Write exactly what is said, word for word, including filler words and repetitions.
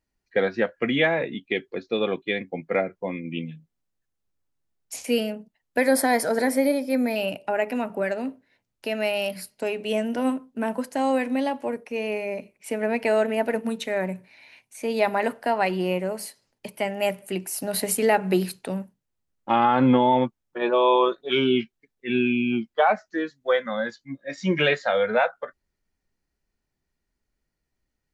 burocracia fría y que pues todo lo quieren comprar con dinero. Sí, pero sabes, otra serie que me, ahora que me acuerdo, que me estoy viendo, me ha costado vérmela porque siempre me quedo dormida, pero es muy chévere. Se llama Los Caballeros, está en Netflix, no sé si la has visto. Ah, no, pero el, el cast es bueno, es, es inglesa, ¿verdad? Porque